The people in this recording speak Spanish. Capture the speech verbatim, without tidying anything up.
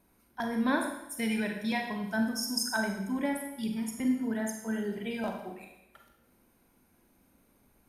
Además, se divertía contando sus aventuras y desventuras por el río Apure.